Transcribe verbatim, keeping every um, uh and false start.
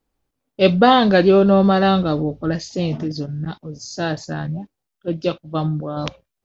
Ebbanga ly'onoomala nga bw'okola ssente zonna ozisaasaanya tojja kuva mu bwavu.